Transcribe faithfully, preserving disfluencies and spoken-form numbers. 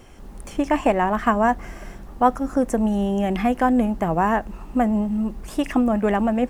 พี่ก็เห็นแล้วล่ะค่ะว่าว่าก็คือจะมีเงินให้ก้อนนึงแต่ว่ามันพี่คำนวณดูแล้วมันไม่